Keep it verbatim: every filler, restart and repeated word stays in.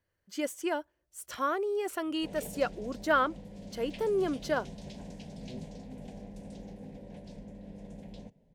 राज्यस्य स्थानीयसङ्गीतस्य ऊर्जां, चैतन्यं च